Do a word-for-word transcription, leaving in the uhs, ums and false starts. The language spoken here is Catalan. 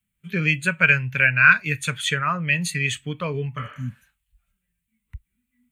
S'utilitza per entrenar i excepcionalment s'hi disputa algun partit.